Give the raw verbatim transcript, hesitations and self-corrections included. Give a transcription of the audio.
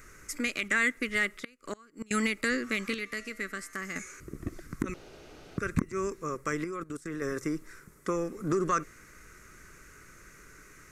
इसमें adult paediatric और neonatal ventilator की व्यवस्था है। करके जो पहली और दूसरी लहर थी तो दुर्भाग्य